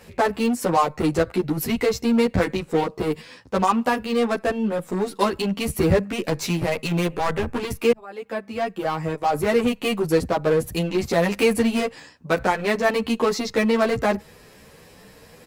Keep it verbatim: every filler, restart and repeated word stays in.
तारकीन सवार थे जबकि दूसरी कश्ती में चौंतीस थे। तमाम तारकीन वतन महफूज और इनकी सेहत भी अच्छी है। इन्हें बॉर्डर पुलिस के हवाले कर दिया गया है। वाजिया रहे कि गुज़श्ता बरस इंग्लिश चैनल के जरिए बरतानिया जाने की कोशिश करने वाले तार